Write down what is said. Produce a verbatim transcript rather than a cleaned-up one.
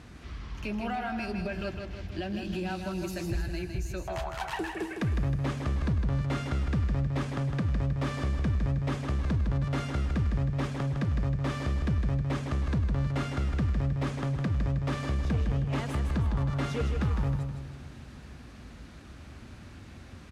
Kay mura rami og balot, lami gihapon bisag na anay piso.